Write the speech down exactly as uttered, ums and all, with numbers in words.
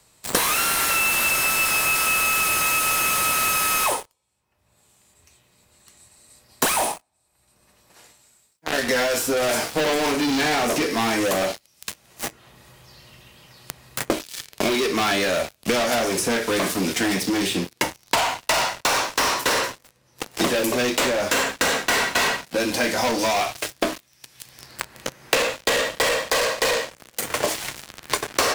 Alright guys, uh, what I want to do now is get my, uh, I want to get my uh, bell housing separated from the transmission. It doesn't take, uh, doesn't take a whole lot.